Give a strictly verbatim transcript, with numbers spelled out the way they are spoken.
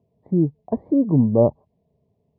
ꯁꯤ ꯑꯁꯤꯒꯨꯝꯕ